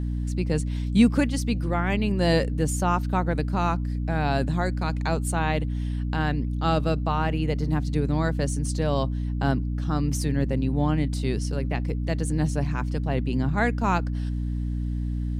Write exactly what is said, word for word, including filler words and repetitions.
because you could just be grinding the the soft cock or the cock, uh, the hard cock outside um, of a body that didn't have to do with an orifice and still um, come sooner than you wanted to. So like that could, that doesn't necessarily have to apply to being a hard cock.